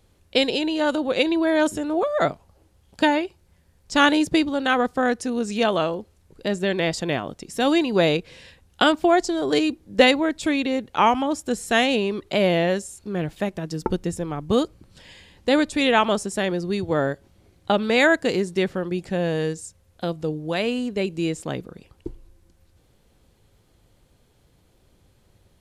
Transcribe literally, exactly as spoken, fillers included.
in any other anywhere else in the world. Okay, Chinese people are not referred to as yellow as their nationality. So anyway, unfortunately, they were treated almost the same as, matter of fact, I just put this in my book. They were treated almost the same as we were. America is different because of the way they did slavery.